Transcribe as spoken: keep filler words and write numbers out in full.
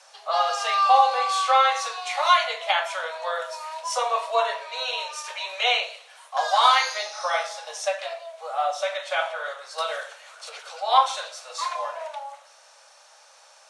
Uh, Saint Paul makes strides to try to capture in words some of what it means to be made alive in Christ in the second, uh, second chapter of his letter to the Colossians this morning.